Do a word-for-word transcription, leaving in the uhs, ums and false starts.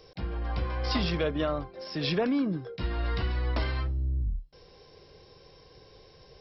Si j'y vais bien, c'est Juvamine.